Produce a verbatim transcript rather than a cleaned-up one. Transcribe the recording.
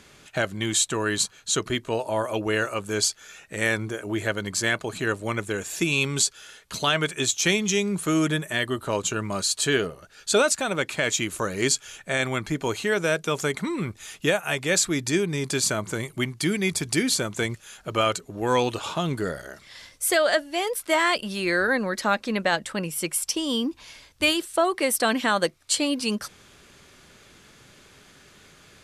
have news stories so people are aware of this. And we have an example here of one of their themes. Climate is changing, food and agriculture must too. So that's kind of a catchy phrase. And when people hear that, they'll think, hmm, yeah, I guess we do need to something. We do need to do something about world hunger. So events that year, and we're talking about twenty sixteen, they focused on how the changing climate